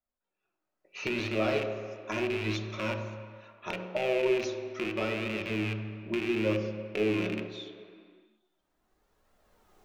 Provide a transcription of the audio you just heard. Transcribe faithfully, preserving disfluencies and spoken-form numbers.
His life and his path had always provided him with enough omens.